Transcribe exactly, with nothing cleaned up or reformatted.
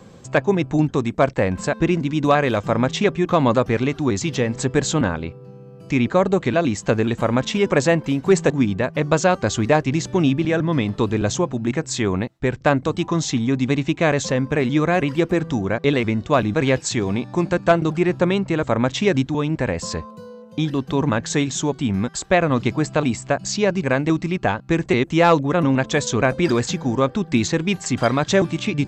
Sta come punto di partenza per individuare la farmacia più comoda per le tue esigenze personali. Ti ricordo che la lista delle farmacie presenti in questa guida è basata sui dati disponibili al momento della sua pubblicazione, pertanto ti consiglio di verificare sempre gli orari di apertura e le eventuali variazioni contattando direttamente la farmacia di tuo interesse. Il dottor Max e il suo team sperano che questa lista sia di grande utilità per te e ti augurano un accesso rapido e sicuro a tutti i servizi farmaceutici di